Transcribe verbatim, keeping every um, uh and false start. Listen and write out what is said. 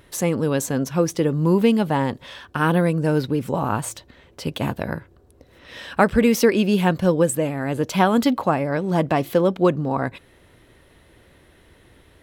Saint Louisans hosted a moving event honoring those we've lost together. Our producer, Evie Hemphill, was there as a talented choir led by Philip Woodmore